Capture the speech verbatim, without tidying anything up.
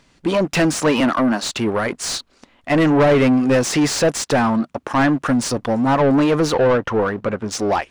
Be intensely in earnest, he writes. And in writing this, he sets down a prime principle not only of his oratory, but of his life.